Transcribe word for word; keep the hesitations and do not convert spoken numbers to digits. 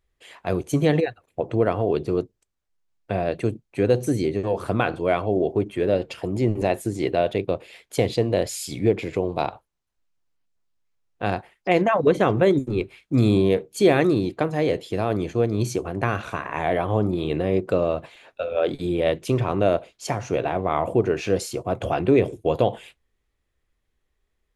哎，我今天练的好多，然后我就，呃，就觉得自己就很满足，然后我会觉得沉浸在自己的这个健身的喜悦之中吧。哎哎，那我想问你，你既然你刚才也提到，你说你喜欢大海，然后你那个呃也经常的下水来玩儿，或者是喜欢团队活动，